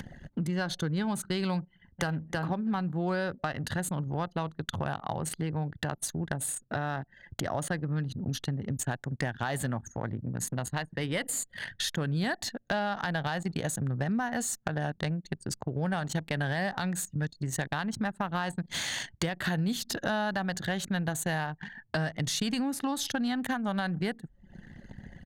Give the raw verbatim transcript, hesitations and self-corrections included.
dieser Stornierungsregelung, dann, dann kommt man wohl bei interessen- und wortlautgetreuer Auslegung dazu, dass äh, die außergewöhnlichen Umstände im Zeitpunkt der Reise noch vorliegen müssen. Das heißt, wer jetzt storniert äh, eine Reise, die erst im November ist, weil er denkt, jetzt ist Corona und ich habe generell Angst, ich möchte dieses Jahr gar nicht mehr verreisen, der kann nicht äh, damit rechnen, dass er äh, entschädigungslos stornieren kann, sondern wird